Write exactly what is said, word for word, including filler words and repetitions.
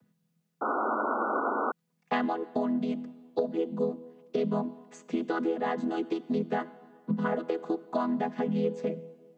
এমন পণ্ডিত, অভিজ্ঞ এবং স্থিতধী রাজনৈতিক নেতা ভারতে খুব কম দেখা গিয়েছে।